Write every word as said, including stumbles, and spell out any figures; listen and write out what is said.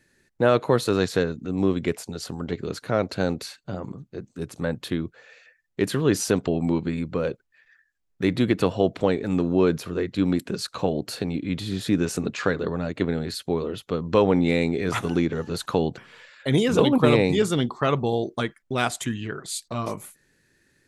Now, of course, as I said, the movie gets into some ridiculous content. Um, it, it's meant to, it's a really simple movie, but they do get to a whole point in the woods where they do meet this cult. And you, you, you see this in the trailer. We're not giving any spoilers, but Bowen Yang is the leader of this cult. And he is an incredible, Yang, he is an incredible, like, last two years of